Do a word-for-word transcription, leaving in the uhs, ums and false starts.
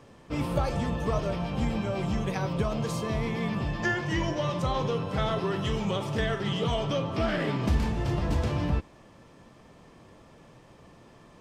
Fight you, brother, you know you'd have done the same. If you want all the power, you must carry all the blame.